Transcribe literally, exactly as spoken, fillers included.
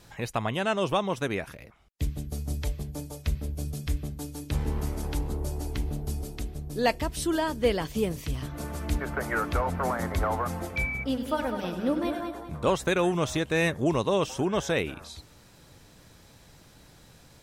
Esta mañana nos vamos de viaje. La cápsula de la ciencia. Informe número dos cero uno siete uno dos uno seis.